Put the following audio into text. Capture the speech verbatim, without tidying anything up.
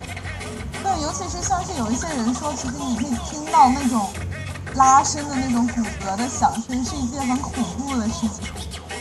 对，尤其是像是有一些人说，其实你可以听到那种拉伸的那种骨骼的响声，是一件很恐怖的事情。